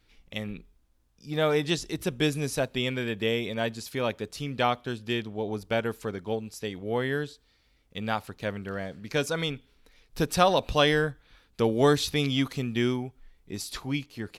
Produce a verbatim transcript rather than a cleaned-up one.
And, you know, it just it's a business at the end of the day. And I just feel like the team doctors did what was better for the Golden State Warriors and not for Kevin Durant. Because, I mean, to tell a player the worst thing you can do is tweak your